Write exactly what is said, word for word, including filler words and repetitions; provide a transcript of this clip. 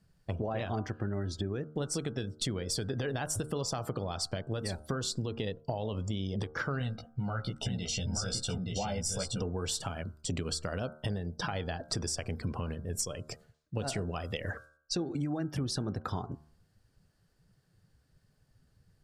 why yeah. entrepreneurs do it? Let's look at the two ways. So th- that's the philosophical aspect. Let's yeah. first look at all of the, the current market conditions market as to conditions why it's like the worst time to do a startup, and then tie that to the second component. It's like, what's uh, your why there? So you went through some of the con.